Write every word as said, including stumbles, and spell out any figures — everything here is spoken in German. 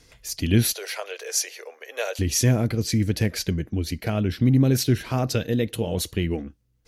Stilistisch handelt es sich um inhaltlich sehr aggressive Texte mit musikalisch minimalistisch harter Elektro-Ausprägung.